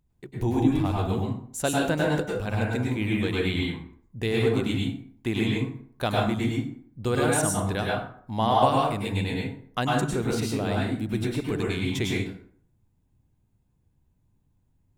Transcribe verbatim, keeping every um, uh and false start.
ഭൂരിഭാഗവും സൽത്തനത്ത് ഭരണത്തിന് കീഴിൽ വരികയും ദേവഗിരി, തിലിംഗ്, കമ്പിലി, ദൊരാസമുദ്ര, മാബ എന്നിങ്ങനെ അഞ്ചു പ്രവിശ്യകളായി വിഭജിക്കപ്പെടുകയും ചെയ്തു.